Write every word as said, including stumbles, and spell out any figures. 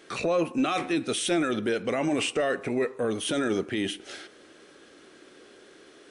close, not at the center of the bit, but I'm going to start to where, or the center of the piece.